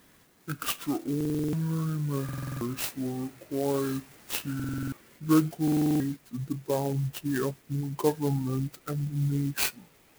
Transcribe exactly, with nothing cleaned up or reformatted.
Extraordinary measures were required to regulate the bounty of the government and the nation.